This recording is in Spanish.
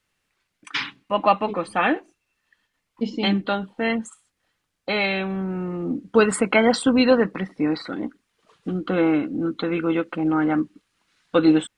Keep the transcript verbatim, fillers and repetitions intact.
poco a poco, ¿sabes? Sí, sí. Entonces, em, puede ser que haya subido de precio eso, ¿eh? No te, no te digo yo que no hayan podido